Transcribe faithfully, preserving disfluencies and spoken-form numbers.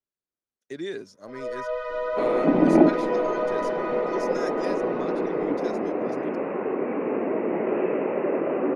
It is. I mean, it's uh, especially the Old Testament. It's not as much in the New Testament, but it's